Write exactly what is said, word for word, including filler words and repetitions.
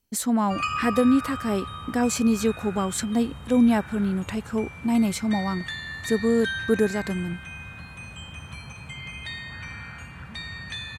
समाव हादोरनि थाखाय गावसोरनि जिउखौ बाउसोमनाय रौनियाफोरनि नुथायखौ नायनाय समाव आं जोबोद बोदोर जादोंमोन।